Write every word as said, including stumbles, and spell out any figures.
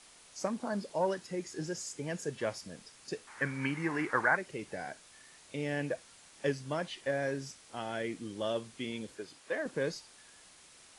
sometimes all it takes is a stance adjustment to immediately eradicate that. And as much as I love being a physical therapist,